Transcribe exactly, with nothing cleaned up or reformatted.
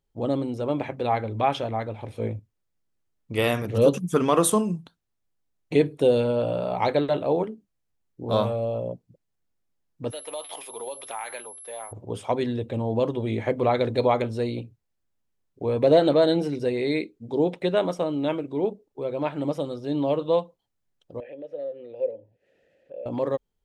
وانا من زمان بحب العجل، بعشق العجل حرفيا. جامد، الرياضة. بتطلع في الماراثون؟ جبت آه، عجلة الاول، اه. وبدأت بقى ادخل في جروبات بتاع عجل وبتاع، واصحابي اللي كانوا برضو بيحبوا العجل جابوا عجل زيي. وبدأنا بقى ننزل زي ايه جروب كده، مثلا نعمل جروب، ويا جماعة احنا مثلا نازلين النهارده رايحين مثلا الهرم، آه، مرة